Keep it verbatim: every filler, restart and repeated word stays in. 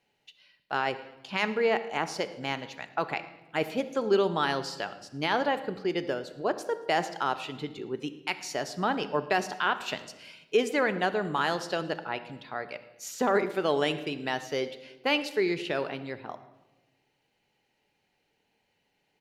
by Cambria Asset Management. Okay, I've hit the little milestones. Now that I've completed those, what's the best option to do with the excess money, or best options? Is there another milestone that I can target? Sorry for the lengthy message. Thanks for your show and your help.